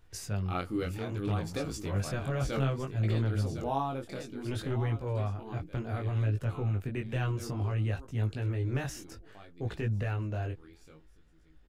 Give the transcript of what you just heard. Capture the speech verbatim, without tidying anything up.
sen uh, who have had their lives devastated. Så jag har öppna ögon, ändå med blå. Nu ska vi gå in på öppen ögonmeditationen, för det är den som har gett egentligen mig mest, och det är den där